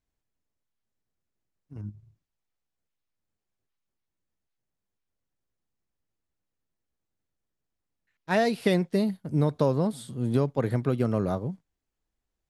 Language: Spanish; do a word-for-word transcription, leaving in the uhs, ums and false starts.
Mm. Hay hay gente, no todos, yo por ejemplo, yo no lo hago,